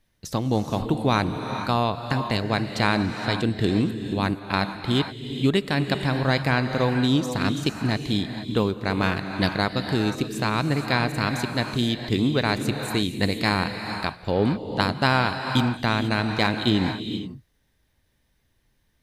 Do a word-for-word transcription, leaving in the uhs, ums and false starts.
สองโมงของทุกวันก็ตั้งแต่วันจันทร์ไปจนถึงวันอาทิตย์อยู่ด้วยกันกับทางรายการตรงนี้สามสิบนาทีโดยประมาณนะครับก็คือ สิบสามนาฬิกาสามสิบนาทีถึงเวลา สิบสี่นาฬิกากับผมตาตาอินตานามยางอิน